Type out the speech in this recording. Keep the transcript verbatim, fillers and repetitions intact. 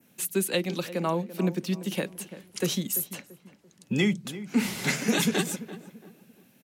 Was das eigentlich genau für eine Bedeutung hat, der Heist. Nichts.